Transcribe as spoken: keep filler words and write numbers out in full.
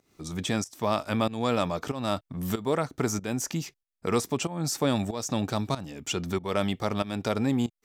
zwycięstwa Emmanuela Macrona w wyborach prezydenckich rozpocząłem swoją własną kampanię przed wyborami parlamentarnymi